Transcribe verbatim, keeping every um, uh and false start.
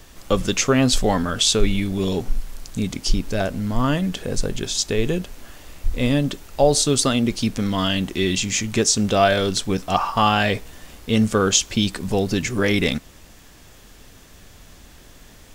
of the transformer, so you will need to keep that in mind, as I just stated. And also something to keep in mind is you should get some diodes with a high inverse peak voltage rating.